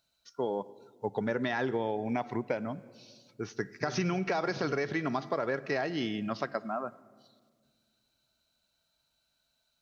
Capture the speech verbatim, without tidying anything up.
o, o comerme algo, una fruta, ¿no? Este, casi nunca abres el refri nomás para ver qué hay y no sacas nada.